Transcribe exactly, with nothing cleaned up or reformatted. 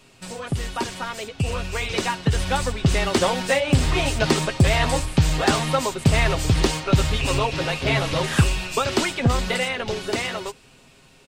Horses, by the time they hit fourth grade, they got the Discovery Channel, don't they? We ain't nothing but mammals. Well, some of us cannibals, but other people open like cantaloupes. But if we can hunt dead animals and antelopes.